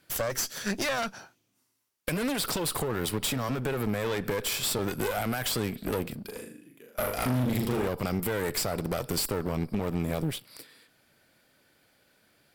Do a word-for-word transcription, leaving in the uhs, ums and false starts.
Facts. Yeah. And then there's close quarters, which, you know, I'm a bit of a melee bitch, so that I'm actually, like, I'm completely open. I'm very excited about this third one more than the others.